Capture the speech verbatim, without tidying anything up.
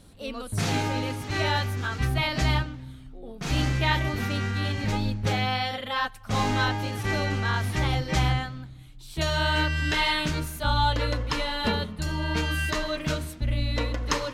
Emot Spjödsmanscellen och vinkar hon fick inviter att komma till skumma ställen. Köpmän salubjöd dosor och sprutor